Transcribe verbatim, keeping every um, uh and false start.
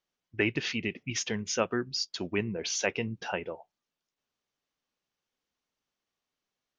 They defeated Eastern Suburbs to win their second title.